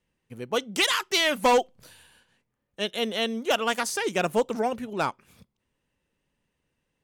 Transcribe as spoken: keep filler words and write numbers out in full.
But get out there and vote. And, and, and you gotta, like I say, you got to vote the wrong people out.